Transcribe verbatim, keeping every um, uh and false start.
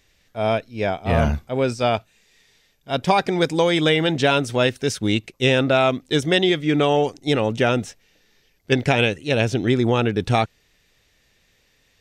Uh, yeah. yeah. Um, I was uh, uh, talking with Loie Lehman, John's wife, this week. And um, as many of you know, you know, John's been kind of, you know, hasn't really wanted to talk